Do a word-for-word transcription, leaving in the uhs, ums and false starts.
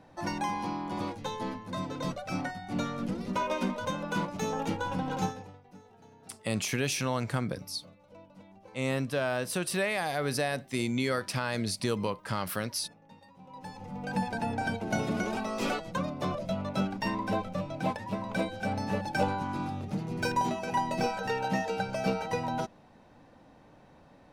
and traditional incumbents. And uh, so today I was at the New York Times DealBook Conference.